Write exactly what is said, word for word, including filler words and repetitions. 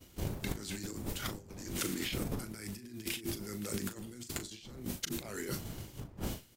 because we don't have all the information, and I did indicate to them that the government's position to Paria